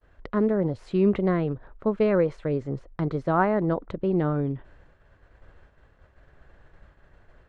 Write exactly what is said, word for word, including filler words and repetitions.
under an assumed name for various reasons and desire not to be known.